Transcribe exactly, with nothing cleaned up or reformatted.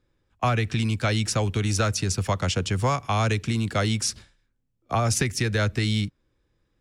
Are Clinica X autorizație să facă așa ceva? Are Clinica X a secție de A T I